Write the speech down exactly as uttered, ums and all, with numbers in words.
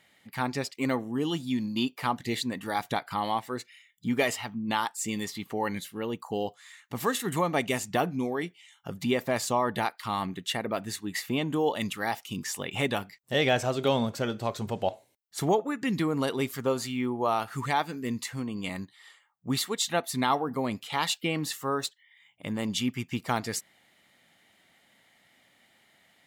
contest in a really unique competition that Draft dot com offers. You guys have not seen this before, and it's really cool. But first, we're joined by guest Doug Norrie of D F S R dot com to chat about this week's FanDuel and DraftKings slate. Hey, Doug. Hey, guys. How's it going? I'm excited to talk some football. So what we've been doing lately, for those of you uh, who haven't been tuning in, we switched it up. So now we're going cash games first, and then G P P contests.